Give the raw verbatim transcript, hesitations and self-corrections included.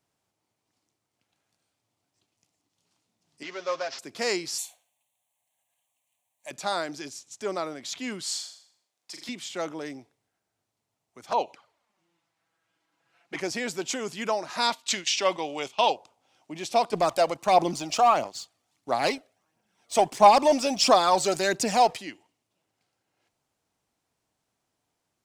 Even though that's the case, at times it's still not an excuse to keep struggling with hope. Because here's the truth, you don't have to struggle with hope. We just talked about that with problems and trials, right? So problems and trials are there to help you.